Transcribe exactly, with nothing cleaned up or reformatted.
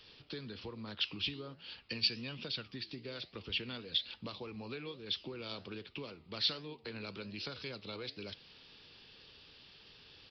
de forma exclusiva enseñanzas artísticas profesionales bajo el modelo de escuela proyectual basado en el aprendizaje a través de las